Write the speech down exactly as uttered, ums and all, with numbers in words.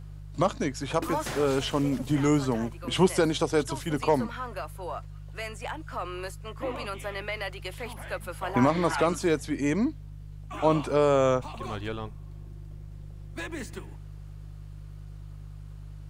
Macht nichts, ich habe jetzt äh, schon die Lösung. Ich wusste ja nicht, dass da jetzt so viele kommen. Wenn sie ankommen, müssten Kobin und seine Männer die Gefechtsköpfe verladen. Wir machen das Ganze jetzt wie eben. Und äh... Geh mal hier lang. Wer bist du?